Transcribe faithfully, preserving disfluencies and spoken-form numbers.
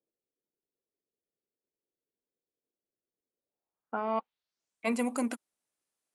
آه، أنتِ ممكن ت